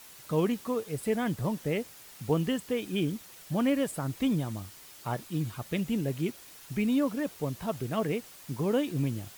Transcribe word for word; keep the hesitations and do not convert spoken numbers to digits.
ᱠᱟᱹᱣᱰᱤ ᱠᱚ ᱮᱥᱮᱨᱟᱱ ᱰᱷᱚᱝᱛᱮ ᱵᱚᱱᱫᱮᱡ ᱛᱮ ᱤᱧ ᱢᱚᱱᱮᱨᱮ ᱥᱟᱹᱱᱛᱤᱧ ᱧᱟᱢᱟ ᱟᱨ ᱤᱧ ᱦᱟᱯᱮᱱ ᱫᱤᱱ ᱞᱟᱹᱜᱤᱫ ᱵᱤᱱᱤᱭᱳᱜ ᱨᱮ ᱯᱚᱱᱛᱷᱟ ᱵᱮᱱᱟᱣ ᱨᱮ ᱜᱚᱲᱚᱭ ᱤᱢᱟᱹᱧᱟ ᱾